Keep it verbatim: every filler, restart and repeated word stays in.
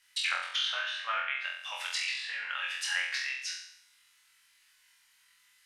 It travels so slowly that poverty soon overtakes it.